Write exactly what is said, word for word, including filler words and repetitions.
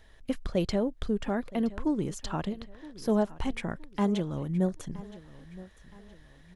If Plato, Plutarch, and Apuleius taught it, so have Petrarch, Angelo, and Milton.